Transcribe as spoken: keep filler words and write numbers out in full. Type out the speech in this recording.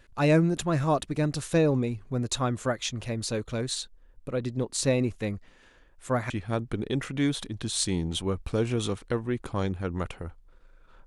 I own that my heart began to fail me when the time for action came so close, but I did not say anything, for I had... She had been introduced into scenes where pleasures of every kind had met her.